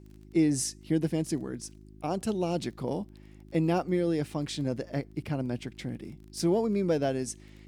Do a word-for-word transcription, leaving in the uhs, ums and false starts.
is, here are the fancy words, ontological and not merely a function of the econometric trinity. So what we mean by that is